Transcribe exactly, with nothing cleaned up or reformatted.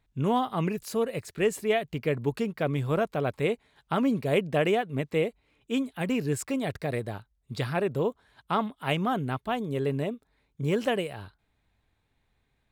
ᱱᱚᱶᱟ 'ᱚᱢᱨᱤᱛᱥᱚᱨ ᱮᱠᱥᱯᱨᱮᱥ' ᱨᱮᱭᱟᱜ ticket booking ᱠᱟᱹᱢᱤᱦᱚᱨᱟ ᱛᱟᱞᱟᱛᱮ ᱟᱢᱤᱧ ᱜᱟᱭᱤᱰ ᱫᱟᱲᱮᱭᱟᱫ ᱢᱮᱛᱮ ᱤᱧ ᱟᱹᱰᱤ ᱨᱟᱹᱥᱠᱟᱹᱧ ᱟᱴᱠᱟᱨ ᱮᱫᱟ, ᱡᱟᱦᱟᱸ ᱨᱮᱫᱚ ᱟᱢ ᱟᱭᱢᱟ ᱱᱟᱯᱟᱭ ᱧᱮᱱᱮᱞᱮᱢ ᱧᱮᱞ ᱫᱟᱲᱮᱭᱟᱜᱼᱟ ᱾